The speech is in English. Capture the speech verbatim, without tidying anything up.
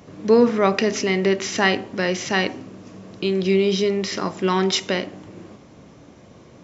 Both rockets landed side by side in unison on launch pad.